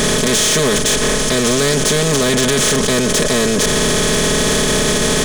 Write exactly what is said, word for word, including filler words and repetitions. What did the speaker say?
is short, and a lantern lighted it from end to end.